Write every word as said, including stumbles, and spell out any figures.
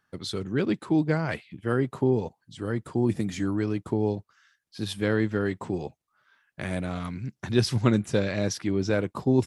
episode. Really cool guy. He's very cool. He's very cool. He thinks you're really cool. It's just very, very cool. And um, I just wanted to ask you, was that a cool